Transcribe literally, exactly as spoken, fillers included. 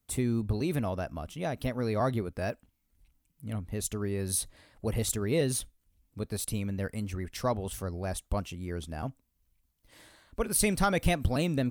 to believe in all that much. Yeah, I can't really argue with that. You know, history is what history is with this team and their injury troubles for the last bunch of years now. But at the same time, I can't blame them